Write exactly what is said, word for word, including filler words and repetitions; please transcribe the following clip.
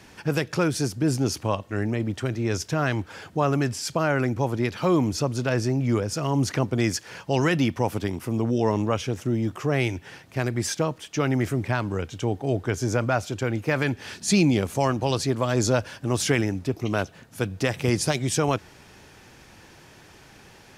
their closest business partner in maybe twenty years' time, while amid spiralling poverty at home, subsidizing U S arms companies already profiting from the war on Russia through Ukraine. Can it be stopped? Joining me from Canberra to talk AUKUS is Ambassador Tony Kevin, Senior Foreign Policy Advisor and Australian diplomat for decades. Thank you so much.